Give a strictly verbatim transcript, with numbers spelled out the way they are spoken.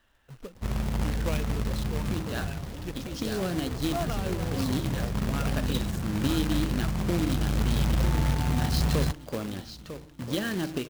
Ikiwa na jina shida mwaka elfu mbili na kumi na mbili na Stockholm jana pekee